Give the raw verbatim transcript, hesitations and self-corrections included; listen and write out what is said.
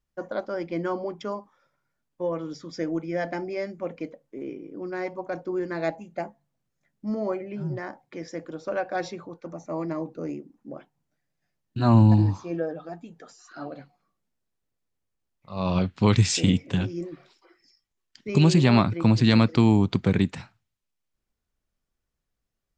yo trato de que no mucho por su seguridad también, porque eh, una época tuve una gatita muy linda ah. que se cruzó la calle y justo pasaba un auto y bueno, no. en el cielo de los gatitos ahora. Ay, pobrecita. Sí, y, ¿Cómo se sí, llama? ¿Cómo se llama tu, tu perrita?